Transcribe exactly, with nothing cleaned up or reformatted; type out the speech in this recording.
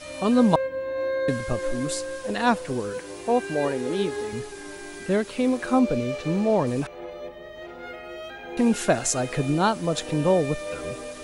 On the morning of the papoose, and afterward, both morning and evening, there came a company to mourn and confess I could not much condole with them.